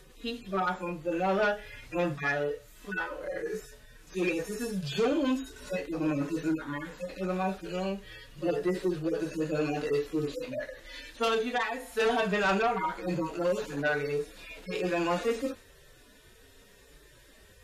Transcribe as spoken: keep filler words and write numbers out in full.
peach blossoms, vanilla, and violet flowers. So yes, this is June's scent of the month. This is my scent of the month for June, but this is what the scent of the month is for Scentnerd. So if you guys still have been under a rock and don't know what Scentnerd is, it is a monthly